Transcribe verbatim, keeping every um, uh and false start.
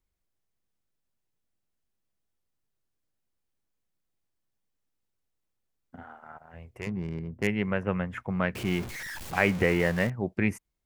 Ah, entendi. Entendi mais ou menos como é que a ideia, né? O princípio.